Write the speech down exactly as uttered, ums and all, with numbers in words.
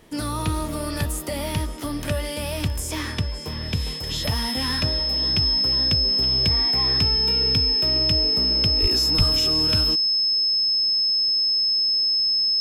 Знову над степом пролється жара, і знов журавль.